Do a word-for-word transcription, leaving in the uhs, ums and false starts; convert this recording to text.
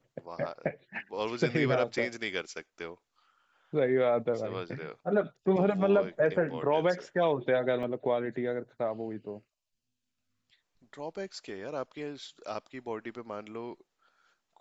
वहाँ, और वो सही जिंदगी भर आप बात है। चेंज नहीं कर सकते हो। सही बात है भाई। समझ रहे हो? मतलब तो तुम्हारे वो मतलब एक ऐसे इम्पोर्टेंस है। ड्रॉबैक्स क्या होते हैं अगर मतलब क्वालिटी अगर खराब हुई तो? ड्रॉबैक्स क्या है यार, आपके आपकी बॉडी पे मान लो